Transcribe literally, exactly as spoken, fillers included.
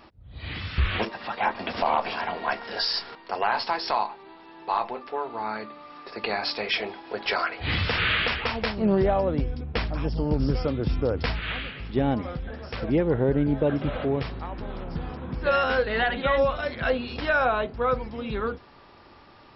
What the fuck happened to Bobby? I don't like this. The last I saw, Bob went for a ride to the gas station with Johnny. In reality, I'm just a little misunderstood. Johnny, have you ever hurt anybody before? Uh, you know, I, I, yeah, I probably hurt